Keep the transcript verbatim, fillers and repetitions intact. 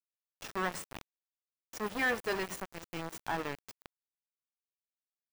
trusting. So here's the list of the things I learned.